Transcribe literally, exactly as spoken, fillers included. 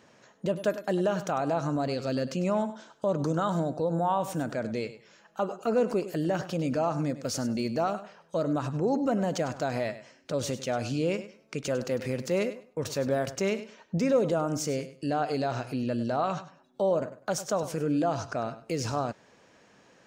जब तक अल्लाह ताला हमारी गलतियों और गुनाहों को मुआफ़ न कर दे। अब अगर कोई अल्लाह की निगाह में पसंदीदा और महबूब बनना चाहता है तो उसे चाहिए कि चलते फिरते उठते बैठते दिलो जान से ला इलाहा इल्लल्लाह और अस्तगफिरुल्लाह का इजहार